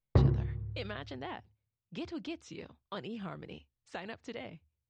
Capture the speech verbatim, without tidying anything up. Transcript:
Imagine that. Get what gets you on eHarmony. Sign up today.